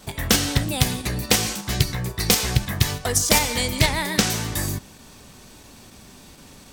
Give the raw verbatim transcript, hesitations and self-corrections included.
おしゃれな